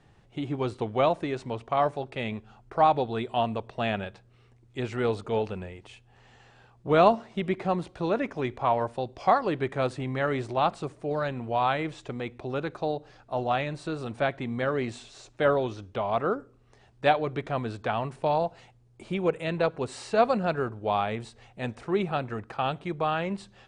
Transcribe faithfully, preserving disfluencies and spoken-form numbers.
He, he was the wealthiest, most powerful king probably on the planet, Israel's golden age. Well, he becomes politically powerful partly because he marries lots of foreign wives to make political alliances. In fact, he marries Pharaoh's daughter. That would become his downfall. He would end up with seven hundred wives and three hundred concubines.